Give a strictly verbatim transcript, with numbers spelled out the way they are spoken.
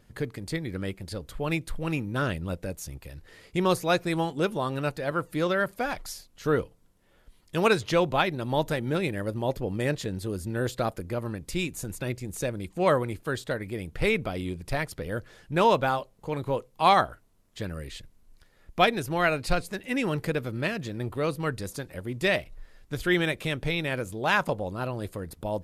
could continue to make until twenty twenty-nine. Let that sink in. He most likely won't live long enough to ever feel their effects. True. And what is Joe Biden, a multimillionaire with multiple mansions who has nursed off the government teat since nineteen seventy-four when he first started getting paid by you, the taxpayer, know about, quote-unquote, our generation? Biden is more out of touch than anyone could have imagined and grows more distant every day. The three-minute campaign ad is laughable, not only for its bald